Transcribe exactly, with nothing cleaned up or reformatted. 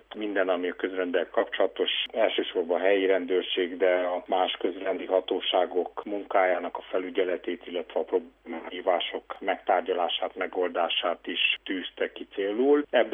Minden, ami a közrenddel kapcsolatos, elsősorban a helyi rendőrség, de a más közrendi hatóságok munkájának a felügyeletét, illetve a problémahívások megtárgyalását, megoldását is tűzte ki célul. Ebben